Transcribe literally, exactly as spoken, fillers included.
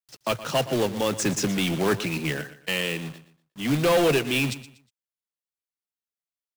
a couple of months into me working here, and you know what it means